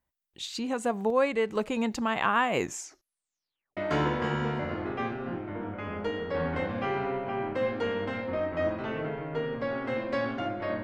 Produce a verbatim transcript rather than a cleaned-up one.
she has avoided looking into my eyes.